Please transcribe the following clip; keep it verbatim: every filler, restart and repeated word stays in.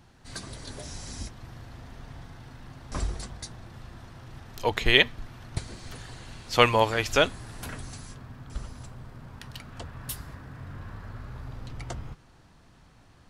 Okay. Soll mir auch recht sein.